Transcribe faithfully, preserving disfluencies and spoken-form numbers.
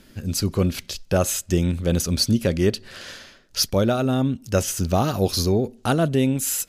in Zukunft das Ding, wenn es um Sneaker geht. Spoiler-Alarm, das war auch so. Allerdings